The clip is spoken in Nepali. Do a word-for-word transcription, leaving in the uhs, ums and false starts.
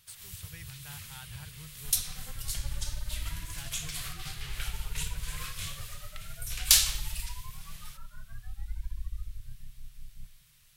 सबैभन्दा आधारभूत रोग